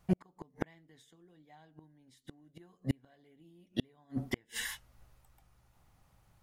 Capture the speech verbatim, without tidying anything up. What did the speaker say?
L'elenco comprende solo gli album in studio di Valérie Leontief.